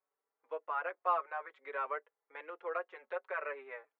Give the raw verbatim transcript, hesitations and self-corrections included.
ਵਪਾਰਕ ਭਾਵਨਾ ਵਿੱਚ ਗਿਰਾਵਟ ਮੈਨੂੰ ਥੋੜਾ ਚਿੰਤਤ ਕਰ ਰਹੀ ਹੈ।